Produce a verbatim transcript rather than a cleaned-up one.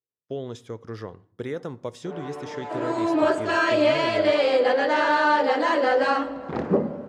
полностью окружен. При этом повсюду есть еще и террористы.